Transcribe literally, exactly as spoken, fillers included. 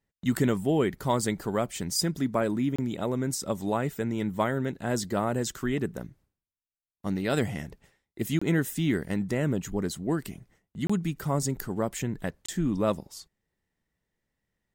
You can avoid causing corruption simply by leaving the elements of life and the environment as God has created them. On the other hand, if you interfere and damage what is working, you would be causing corruption at two levels.